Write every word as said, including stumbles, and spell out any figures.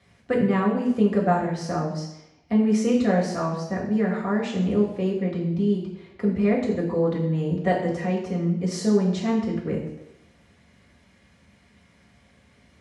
But now we think about ourselves, and we say to ourselves that we are harsh and ill-favored indeed compared to the golden maid that the Titan is so enchanted with.